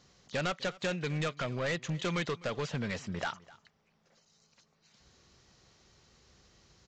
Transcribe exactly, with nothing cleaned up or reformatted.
연합작전 능력 강화에 중점을 뒀다고 설명했습니다.